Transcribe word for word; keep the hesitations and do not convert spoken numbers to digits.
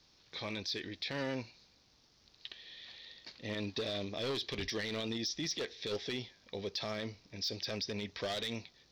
condensate return. And um, I always put a drain on these. These get filthy over time, and sometimes they need prodding.